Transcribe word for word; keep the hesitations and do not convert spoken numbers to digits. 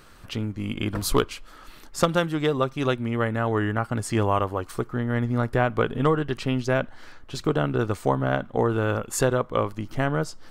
watching the A D A M switch. Sometimes you'll get lucky like me right now where you're not going to see a lot of like flickering or anything like that, but in order to change that, just go down to the format or the setup of the cameras